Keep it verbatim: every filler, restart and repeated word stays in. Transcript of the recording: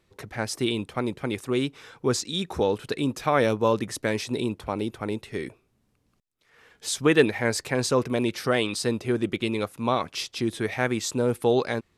capacity in twenty twenty-three was equal to the entire world expansion in twenty twenty-two. Sweden has cancelled many trains until the beginning of March due to heavy snowfall and